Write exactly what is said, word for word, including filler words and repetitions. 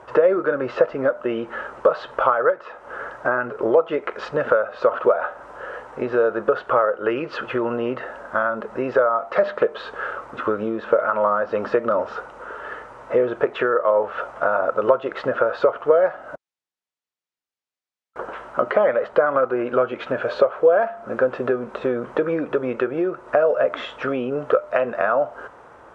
Today we're going to be setting up the Bus Pirate and Logic Sniffer software. These are the Bus Pirate leads which you will need, and these are test clips which we'll use for analysing signals. Here's a picture of uh, the Logic Sniffer software. Okay, let's download the Logic Sniffer software. We're going to do to w w w dot l extreme dot n l.